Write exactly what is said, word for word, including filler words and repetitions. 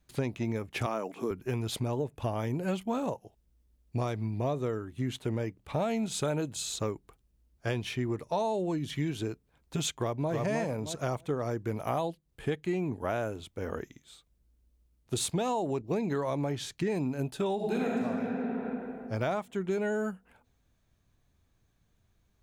thinking of childhood in the smell of pine as well. My mother used to make pine-scented soap, and she would always use it to scrub my scrub hands my, my after I'd been out picking raspberries. The smell would linger on my skin until dinner time, and after dinner,